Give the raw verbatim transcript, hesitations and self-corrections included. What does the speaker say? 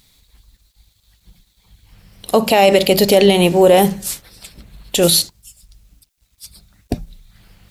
Ok, perché tu ti alleni pure? Giusto.